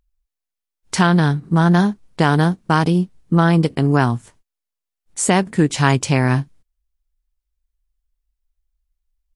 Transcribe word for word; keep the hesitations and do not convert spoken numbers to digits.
Tana, mana, dana, body, mind and wealth. Sab kuch hai tara.